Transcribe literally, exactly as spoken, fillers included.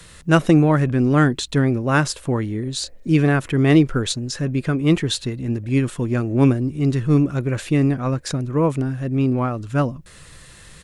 Nothing more had been learnt during the last four years, even after many persons had become interested in the beautiful young woman into whom Agrafena Alexandrovna had meanwhile developed.